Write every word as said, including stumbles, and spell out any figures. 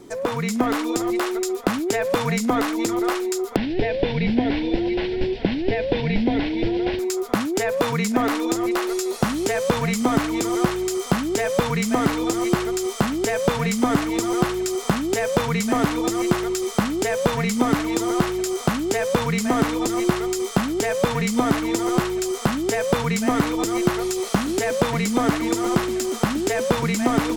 That booty circle, that booty circle, that booty circle, that booty circle, that booty circle, that booty circle, that booty circle, that booty circle, that booty circle, that booty circle, that booty circle, that booty circle, that booty circle, that booty circle, that booty circle.